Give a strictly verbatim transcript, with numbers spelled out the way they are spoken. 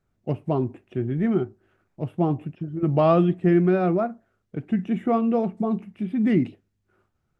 Osmanlı Türkçesi değil mi? Osmanlı Türkçesinde bazı kelimeler var. E, Türkçe şu anda Osmanlı Türkçesi değil.